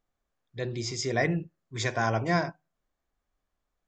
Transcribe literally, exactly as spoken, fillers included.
Dan di sisi lain wisata alamnya